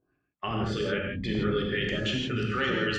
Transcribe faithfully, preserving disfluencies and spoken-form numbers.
honestly, I didn't really pay attention to the trailers